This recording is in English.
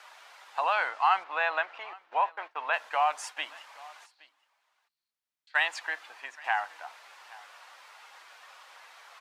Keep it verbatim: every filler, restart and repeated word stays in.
Hello, I'm Blair Lemke. Welcome to Let God Speak. Transcript of his character.